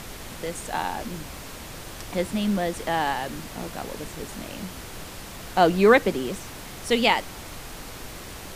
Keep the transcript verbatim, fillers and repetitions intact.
this, um, his name was, um, oh god, what was his name? Oh, Euripides. So yeah,